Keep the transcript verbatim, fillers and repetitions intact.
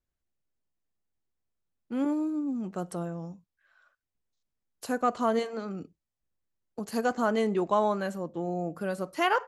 음, 맞아요. 제가 다니는, 어, 제가 다니는 요가원에서도 그래서 테라피